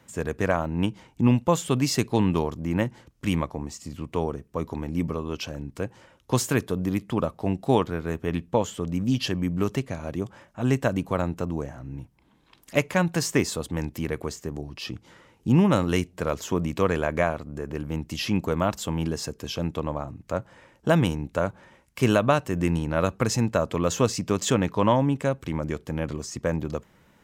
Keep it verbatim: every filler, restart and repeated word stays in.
per anni in un posto di second'ordine, prima come istitutore, poi come libero docente, costretto addirittura a concorrere per il posto di vice bibliotecario all'età di quarantadue anni. È Kant stesso a smentire queste voci. In una lettera al suo editore Lagarde del venticinque marzo millesettecentonovanta lamenta che l'abate Denin ha rappresentato la sua situazione economica prima di ottenere lo stipendio da